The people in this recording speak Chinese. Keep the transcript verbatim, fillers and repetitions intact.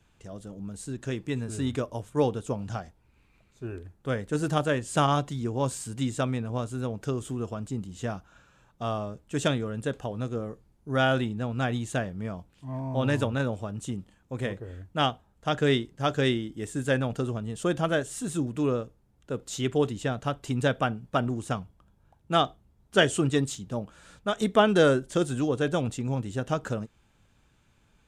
调整，我们是可以变成是一个 off road 的状态。是，对，就是它在沙地或石地上面的话，是这种特殊的环境底下，呃，就像有人在跑那个 rally 那种耐力赛，有没有？哦，哦那种那种环境 ，OK，, okay. 那它可以，它可以也是在那种特殊环境，所以它在四十五度的的斜坡底下，它停在半半路上，那再瞬间启动。那一般的车子如果在这种情况底下，它可能